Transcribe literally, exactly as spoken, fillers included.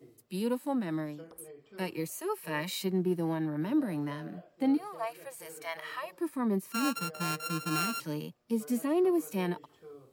Beautiful memories. But your sofa shouldn't be the one remembering them. The new life-resistant, high-performance furniture product from Ashley is designed to withstand